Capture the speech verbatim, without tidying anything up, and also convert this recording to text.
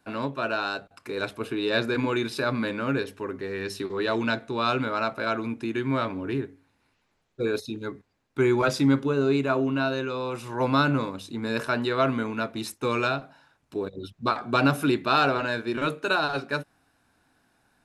¿no? Para que las posibilidades de morir sean menores, porque si voy a una actual me van a pegar un tiro y me voy a morir. Pero si me- pero igual si me puedo ir a una de los romanos y me dejan llevarme una pistola, pues va- van a flipar, van a decir, ostras, ¿qué